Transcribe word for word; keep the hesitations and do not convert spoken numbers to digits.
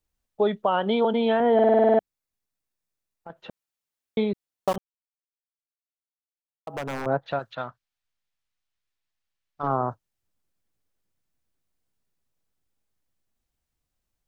कोई पानी वानी है? अच्छा, ये बना हुआ है, अच्छा अच्छा। हाँ